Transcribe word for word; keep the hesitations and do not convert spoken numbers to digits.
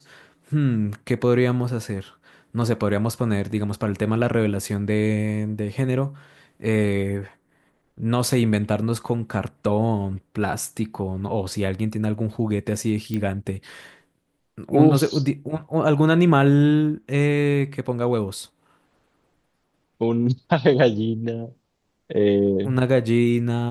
Hmm, ¿qué podríamos hacer? No sé, podríamos poner, digamos, para el tema de la revelación de, de género, eh, no sé, inventarnos con cartón, plástico, ¿no? O si alguien tiene algún juguete así de gigante, un, no sé, un Uf, di- un- un- algún animal eh, que ponga huevos, una gallina. eh, una gallina.